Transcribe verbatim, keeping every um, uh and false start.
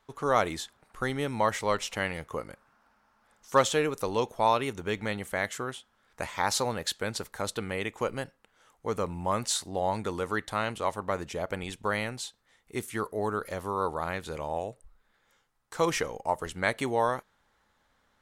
Karate's premium martial arts training equipment. Frustrated with the low quality of the big manufacturers, the hassle and expense of custom-made equipment, or the months-long delivery times offered by the Japanese brands, if your order ever arrives at all? Kosho offers Makiwara